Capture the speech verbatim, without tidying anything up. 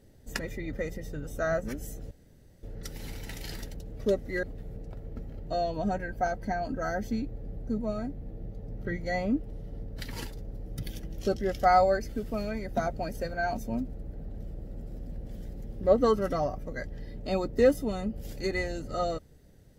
Just make sure you pay attention to the sizes. Clip your um, one hundred five count dryer sheet coupon for your game. Clip your Fireworks coupon, your five point seven ounce one. Both those are a dollar off, okay. And with this one, it is uh,